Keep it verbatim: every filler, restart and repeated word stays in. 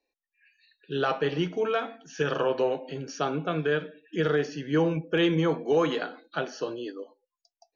La película se rodó en Santander y recibió un premio Goya al sonido.